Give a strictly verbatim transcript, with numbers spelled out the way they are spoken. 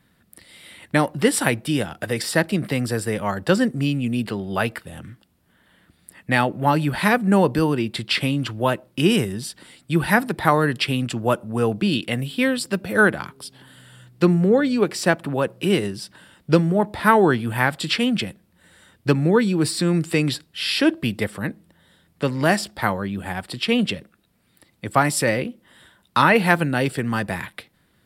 Now, this idea of accepting things as they are doesn't mean you need to like them. Now, while you have no ability to change what is, you have the power to change what will be. And here's the paradox. The more you accept what is, the more power you have to change it. The more you assume things should be different, the less power you have to change it. If I say, I have a knife in my back,